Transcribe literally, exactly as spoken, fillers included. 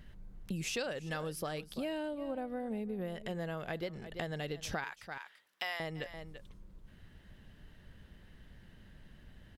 you should. And I was like, yeah, whatever, maybe. And then I, I didn't. And then I did track. And, and